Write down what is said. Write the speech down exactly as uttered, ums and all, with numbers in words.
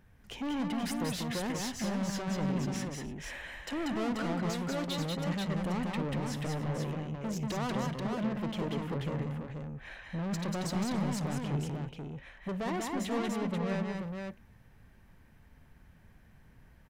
can reduce their stress and anxieties. Tom Brokaw was fortunate to have a doctor in his family. His daughter advocated for him. Most of us aren't lucky. The vast majority of Americans